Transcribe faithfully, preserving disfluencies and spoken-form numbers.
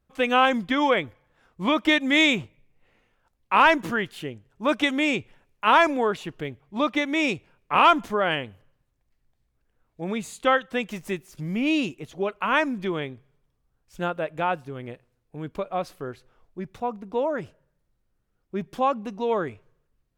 something I'm doing. Look at me. I'm preaching. Look at me. I'm worshiping. Look at me. I'm praying. When we start thinking it's, it's me, it's what I'm doing, it's not that God's doing it. When we put us first, we plug the glory. We plug the glory.